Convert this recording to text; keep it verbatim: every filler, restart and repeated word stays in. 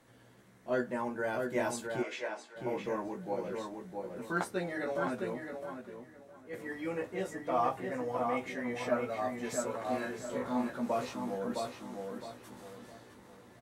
our downdraft our gasification outdoor wood boilers. wood boilers. The first thing you're going to want to do, if your unit isn't off, you're going to want to make sure you shut it off just so it can't on the combustion motors.